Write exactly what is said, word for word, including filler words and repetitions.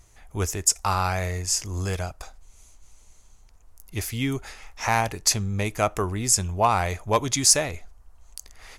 with its eyes lit up. If you had to make up a reason why, what would you say?